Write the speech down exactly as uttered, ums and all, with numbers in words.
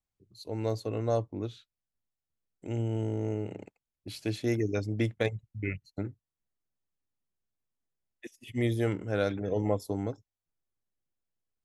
Ondan sonra ne yapılır? Hmm, işte şeyi gezersin. Big Bang görürsün. British Museum herhalde olmazsa olmaz.